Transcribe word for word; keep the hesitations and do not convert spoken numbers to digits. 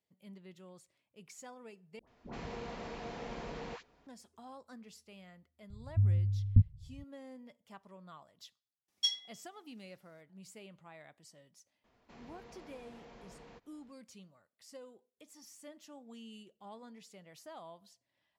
individuals accelerate their us all understand and leverage human capital knowledge. As some of you may have heard me say in prior episodes, work today is uber teamwork. So it's essential we all understand ourselves,